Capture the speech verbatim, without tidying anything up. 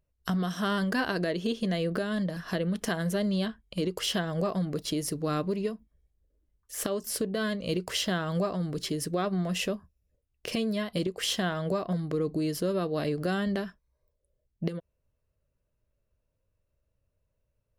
Amahanga agari haihi na Uganda harimu Tanzania erikushangwa omu bukiizi bwa buryo, South Sudan erikushangwa omu bukiizi bwa bumosho, Kenya erikushangwa omu buro bw'izooba bwa Uganda, Demo